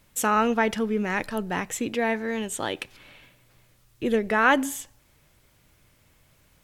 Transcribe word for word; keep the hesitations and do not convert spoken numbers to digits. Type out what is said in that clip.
song by Toby Mac called Backseat Driver, and it's like either God's